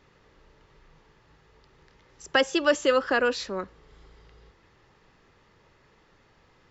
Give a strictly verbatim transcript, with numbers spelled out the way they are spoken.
спасибо всего хорошего